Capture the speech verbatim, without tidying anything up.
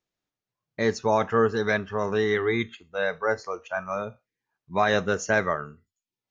Its waters eventually reach the Bristol Channel via the Severn.